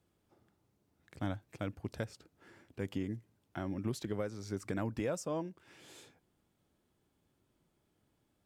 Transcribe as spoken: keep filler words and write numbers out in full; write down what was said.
Kleiner, kleiner Protest dagegen. Ähm, und lustigerweise ist es jetzt genau der Song,